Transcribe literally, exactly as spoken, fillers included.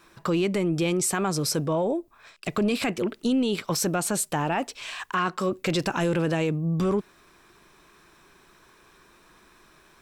ako jeden deň sama so sebou, ako nechať iných o seba sa starať a ako, keďže tá ajurveda je brutálna,